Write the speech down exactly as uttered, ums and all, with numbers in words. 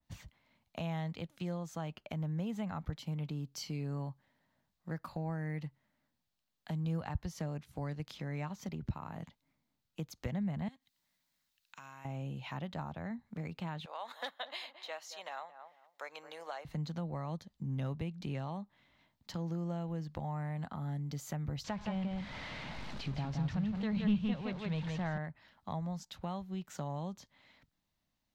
And it feels like an amazing opportunity to record a new episode for the Curiosity Pod. It's been a minute. I had a daughter, very casual, just, you know, bringing new life into the world. No big deal. Tallulah was born on December second, twenty twenty-three, which makes her almost twelve weeks old.